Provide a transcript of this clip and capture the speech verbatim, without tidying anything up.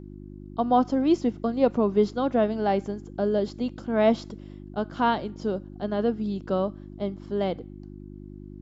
a motorist with only a provisional driving licence allegedly crashed a car into another vehicle and fled